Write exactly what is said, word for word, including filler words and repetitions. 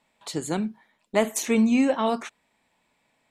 baptism, let's renew our